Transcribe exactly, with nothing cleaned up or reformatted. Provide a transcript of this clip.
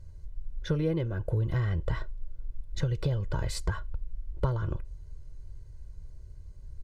Se oli enemmän kuin ääntä. Se oli keltaista, palanut.